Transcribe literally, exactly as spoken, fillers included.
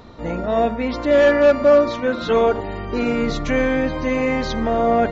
Of his terrible resort, his truth is more